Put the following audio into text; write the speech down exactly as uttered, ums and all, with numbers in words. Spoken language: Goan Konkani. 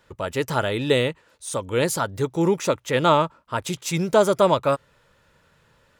करपाचें थारायिल्लें सगळें साध्य करूंक शकचें ना हाची चिंता जाता म्हाका.